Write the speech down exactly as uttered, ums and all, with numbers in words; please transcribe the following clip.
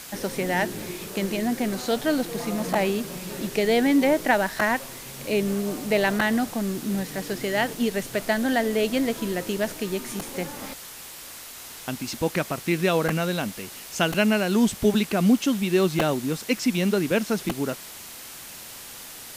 La sociedad, que entiendan que nosotros los pusimos ahí y que deben de trabajar en, de la mano con nuestra sociedad y respetando las leyes legislativas que ya existen. Anticipó que a partir de ahora en adelante saldrán a la luz pública muchos videos y audios exhibiendo a diversas figuras